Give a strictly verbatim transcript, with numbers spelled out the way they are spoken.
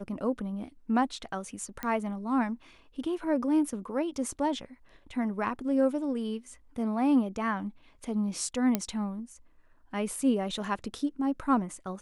and opening it. Much to Elsie's surprise and alarm, he gave her a glance of great displeasure, turned rapidly over the leaves, then laying it down, said in his sternest tones, "I see I shall have to keep my promise, Elsie.